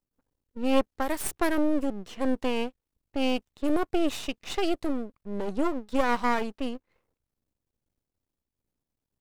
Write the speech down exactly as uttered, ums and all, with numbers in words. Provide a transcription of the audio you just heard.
ये परस्परं युध्यन्ते ते किमपि शिक्षयितुं न योग्याः इति